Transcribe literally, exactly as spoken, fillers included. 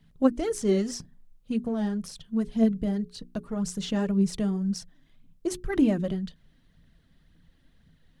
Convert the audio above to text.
What this is, he glanced, with head bent across the shadowy stones, is pretty evident.